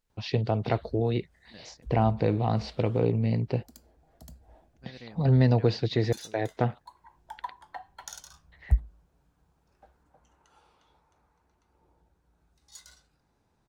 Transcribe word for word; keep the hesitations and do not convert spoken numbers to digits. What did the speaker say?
Washington, tra cui Eh sì, Trump e Vance probabilmente. O vedremo, almeno vedremo questo ci si cosa dirà. aspetta.